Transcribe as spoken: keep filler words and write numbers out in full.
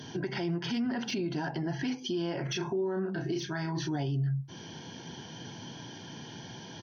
He became king of Judah in the fifth year of Jehoram of Israel's reign.